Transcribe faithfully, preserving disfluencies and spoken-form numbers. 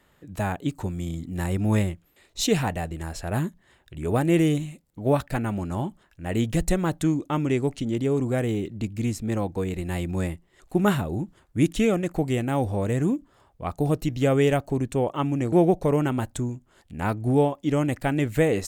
thaa ikũmi na ĩmwe. Ciĩhanda thinacara, riũa nĩrĩ gwakana mũno na rĩingate matu amrĩ gũkinyĩria ũrugarĩ degrees mĩrongo ĩrĩ na ĩmwe. Kuma hau, wiki ĩyo nĩ kũgĩa na ũhoreru wa kũhotithia wĩra kũrutwo amu nĩguo gũkorwo na matu na nguo ironeka nĩ vest